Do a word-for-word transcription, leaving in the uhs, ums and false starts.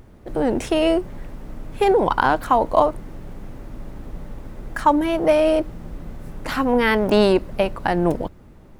อื่นที่ที่หนูว่าเขาก็เขาไม่ได้ทำงานดีไปกว่าหนู